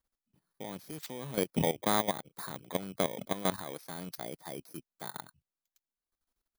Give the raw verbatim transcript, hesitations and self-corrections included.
黃師傅去土瓜灣譚公道幫個後生仔睇跌打